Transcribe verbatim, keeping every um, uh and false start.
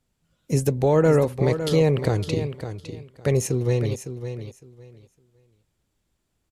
is the border of McKean County, Pennsylvania.